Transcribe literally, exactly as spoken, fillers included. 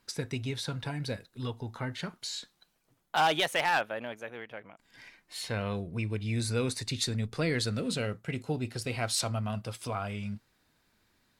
that they give sometimes at local card shops? Uh, yes, I have. I know exactly what you're talking about. So we would use those to teach the new players, and those are pretty cool because they have some amount of flying.